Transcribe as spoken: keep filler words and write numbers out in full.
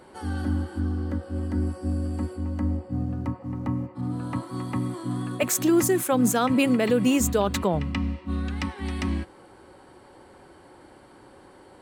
Exclusive from Zambian Melodies dot com.